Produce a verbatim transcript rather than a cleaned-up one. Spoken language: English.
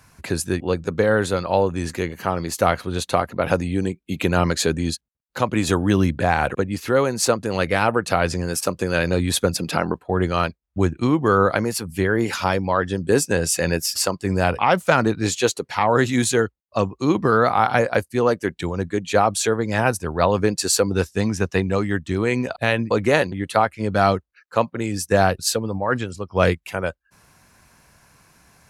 because the like the bears on all of these gig economy stocks will just talk about how the unit economics of these companies are really bad. But you throw in something like advertising, and it's something that I know you spent some time reporting on with Uber. I mean, it's a very high margin business, and it's something that I've found it is just a power user of Uber. I, I feel like they're doing a good job serving ads. They're relevant to some of the things that they know you're doing. And again, you're talking about companies that some of the margins look like kind of